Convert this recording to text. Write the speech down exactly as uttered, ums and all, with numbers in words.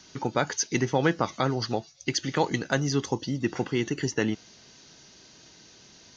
Compact est déformé par allongement, expliquant une anisotropie des propriétés cristallines.